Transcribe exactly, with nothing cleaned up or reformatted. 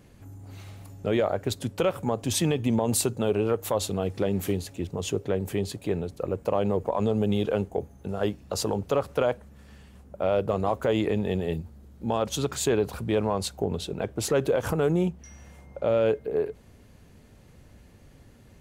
Nou ja, ek is toe terug, maar toe sien ek die man sit nou redelik vas in daai klein venstertjies, maar so klein venstertjie en hulle try nou op 'n ander manier inkom. En hy as hulle hom terugtrek, uh, dan hak hy in en en. Maar soos ek gesê het, dit gebeur maar in sekondes en ek besluit toe ek gaan nou nie uh, uh,